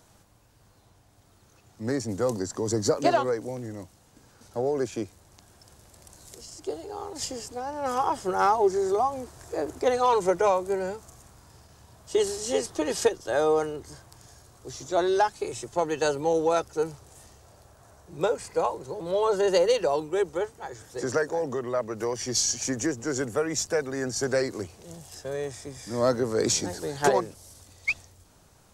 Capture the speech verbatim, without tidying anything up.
Amazing dog, this goes exactly the right one, you know. How old is she? She's getting on. She's nine and a half now, which is long, getting on for a dog, you know. She's, she's pretty fit, though, and well, she's jolly lucky. She probably does more work than most dogs, or more than any dog in Great Britain, I should think. She's like all good Labradors. She's, she just does it very steadily and sedately. Yeah, so she's... No aggravation. Go on.